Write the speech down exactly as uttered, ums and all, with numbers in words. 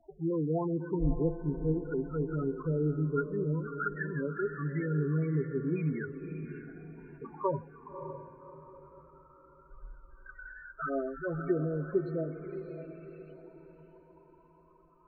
You're wanting to investigate, they say something crazy, but you know, you know, this is here in the name of the media, the press. Uh, don't forget, man, picks up